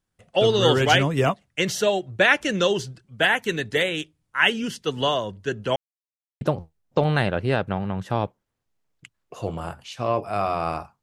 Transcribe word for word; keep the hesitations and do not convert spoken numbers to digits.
All the of those, original, right? Yep. And so back in those, back in the day, I used to love the dark. ตรงตรงไหนเหรอที่แบบน้องน้องชอบผมอะชอบเอ่อ